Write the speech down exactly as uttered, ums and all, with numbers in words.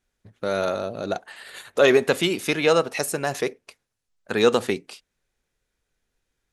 فلا. طيب انت في في رياضة بتحس انها فيك، رياضة فيك؟